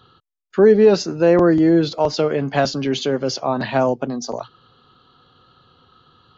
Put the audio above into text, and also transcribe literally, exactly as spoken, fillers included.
Previous they were used also in passenger service on Hel Peninsula.